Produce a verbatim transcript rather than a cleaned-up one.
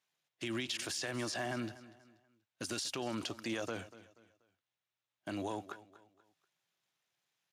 He reached for Samuel's hand as the storm took the other, and woke.